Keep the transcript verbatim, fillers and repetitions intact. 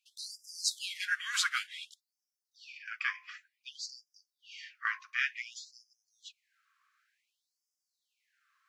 Sure, years ago. Okay. Alright, the bad news.